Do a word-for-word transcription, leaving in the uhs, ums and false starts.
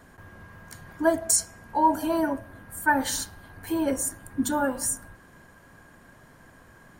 Let all hail, fresh, pious, joyous.